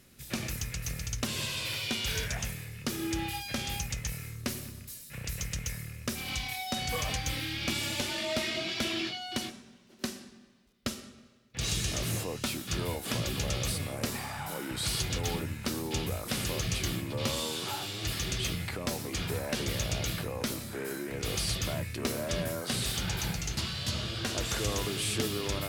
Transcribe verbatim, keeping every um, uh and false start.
Sugar when